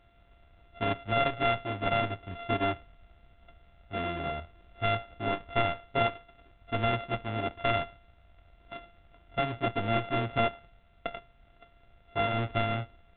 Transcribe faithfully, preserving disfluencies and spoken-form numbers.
So it's not exactly what I would consider a uh, passport pet, but it's a nice looking little pet. How do you think the nice little pet? All the time.